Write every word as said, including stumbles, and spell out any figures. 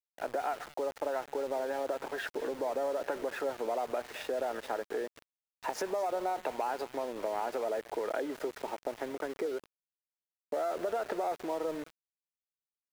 ابدا في الكوره، اتفرج على الكوره، بعدها بدات اخش في اوروبا، بعدها بدات اكبر شويه فبلعب بقى في الشارع مش عارف ايه. حسيت بقى بعدها طب عايز اتمرن، طب عايز ابقى لعيب كوره. اي طفل حرفيا حلمه كان كده. فبدات بقى اتمرن